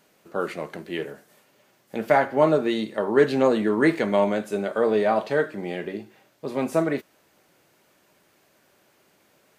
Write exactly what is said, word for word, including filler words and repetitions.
personal computer. In fact, one of the original eureka moments in the early Altair community was when somebody